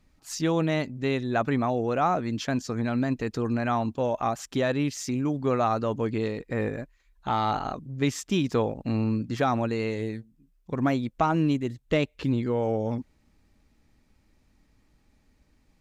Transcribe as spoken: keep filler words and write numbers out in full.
della prima ora. Vincenzo finalmente tornerà un po' a schiarirsi l'ugola dopo che eh, ha vestito um, diciamo le ormai i panni del tecnico